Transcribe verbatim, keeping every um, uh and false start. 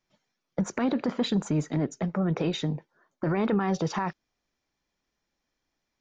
In spite of deficiencies in its implementation, the randomized attack